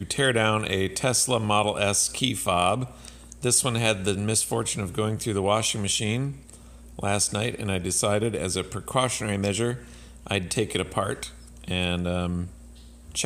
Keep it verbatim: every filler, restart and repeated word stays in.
to tear down a Tesla Model S key fob. This one had the misfortune of going through the washing machine last night, and I decided as a precautionary measure I'd take it apart and um,